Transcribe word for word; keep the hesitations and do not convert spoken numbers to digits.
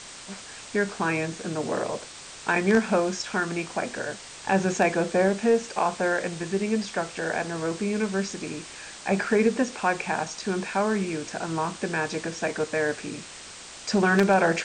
your clients in the world. I'm your host, Harmony Quaker. As a psychotherapist, author, and visiting instructor at Naropa University, I created this podcast to empower you to unlock the magic of psychotherapy. To learn about our